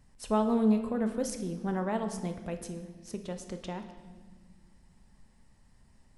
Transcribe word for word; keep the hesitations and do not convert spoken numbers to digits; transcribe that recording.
Swallowing a quart of whiskey when a rattlesnake bites you, suggested Jack.